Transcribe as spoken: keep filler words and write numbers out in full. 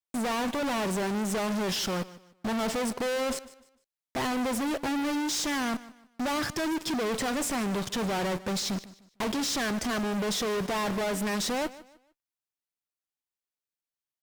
زرد و لرزانی ظاهر شد. محافظ گفت به اندازه عمر این شمع وقت دارید که به اتاق صندوقچه وارد بشید. اگه شمع تموم بشه و در باز نشه